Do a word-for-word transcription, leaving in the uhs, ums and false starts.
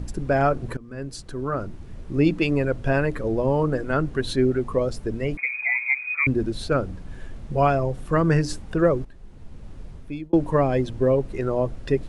about and commenced to run, leaping in a panic alone and unpursued across the naked into the sun, while from his throat feeble cries broke in articulate